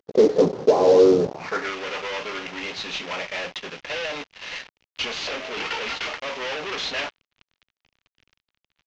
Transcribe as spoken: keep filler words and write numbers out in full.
take some flour, sugar, whatever other ingredients you want to add to the pan. Just simply place the cover over, snap